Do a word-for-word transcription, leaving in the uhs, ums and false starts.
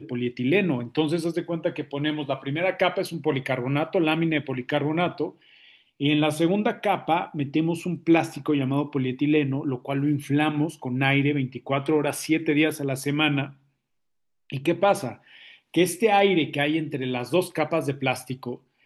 polietileno. Entonces, haz de cuenta que ponemos la primera capa es un policarbonato, lámina de policarbonato, y en la segunda capa metemos un plástico llamado polietileno, lo cual lo inflamos con aire veinticuatro horas, siete días a la semana. ¿Y qué pasa? Que este aire que hay entre las dos capas de plástico